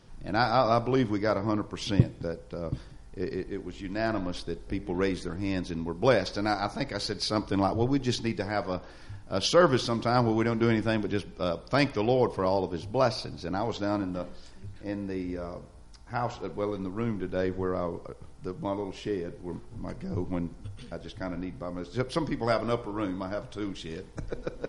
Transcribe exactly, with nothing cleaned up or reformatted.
And I, I believe we got one hundred percent. That uh, it, it was unanimous that people raised their hands and were blessed. And I, I think I said something like, well, we just need to have a, a service sometime where we don't do anything but just uh, thank the Lord for all of His blessings. And I was down in the in the uh, house, well, in the room today where I, the, my little shed where I go when I just kind of need by myself. Some people have an upper room. I have a tool shed.